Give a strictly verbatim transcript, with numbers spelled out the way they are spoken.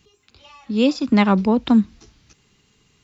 ездить на работу